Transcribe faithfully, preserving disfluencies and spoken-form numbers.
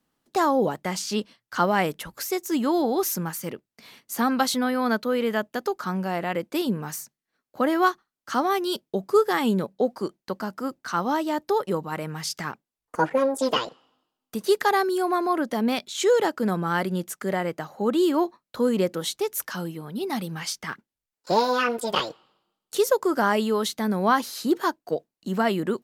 板を渡し川へ直接用を済ませる。桟橋のようなトイレだったと考えられています。これは川に屋外の屋と書く川屋と呼ばれました。古墳時代、敵から身を守るため集落の周りに作られた堀をトイレとして使うようになりました。平安時代、貴族が愛用したのは火箱、いわゆる